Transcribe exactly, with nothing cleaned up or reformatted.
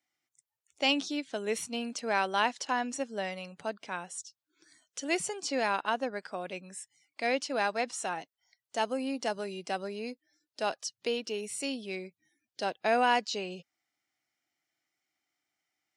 Thank you for listening to our Lifetimes of Learning podcast. To listen to our other recordings, go to our website w w w dot b d c u dot org.